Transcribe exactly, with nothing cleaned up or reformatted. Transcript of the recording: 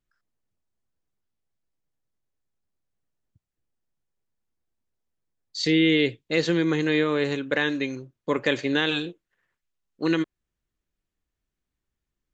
Sí, eso me imagino yo es el branding, porque al final una